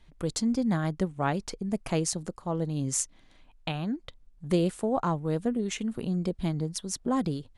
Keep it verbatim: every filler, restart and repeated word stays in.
Britain denied the right in the case of the colonies, and therefore our revolution for independence was bloody.